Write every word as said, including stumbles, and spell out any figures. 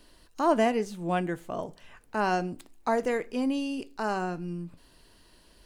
Oh, that is wonderful. Um, are there any um,